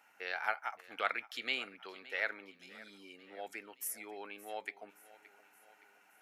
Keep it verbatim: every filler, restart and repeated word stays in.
eh, a, appunto arricchimento in termini di nuove nozioni, nuove competenze